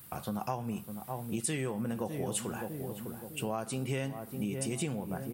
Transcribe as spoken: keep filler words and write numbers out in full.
啊中的奥秘，以至于我们能够活出来。主啊，今天你洁净我们，